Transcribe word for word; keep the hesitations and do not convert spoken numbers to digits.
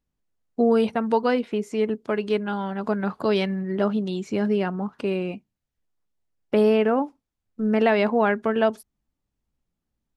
Uy, está un poco difícil porque no, no conozco bien los inicios, digamos que, pero me la voy a jugar por la opción.